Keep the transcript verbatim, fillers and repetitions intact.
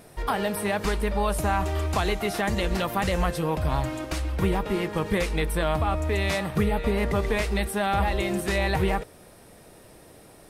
All them see a pretty poster. Politician them no for them a joker. We a people picnic, poppin'. We a people picnic, Lindsay. We a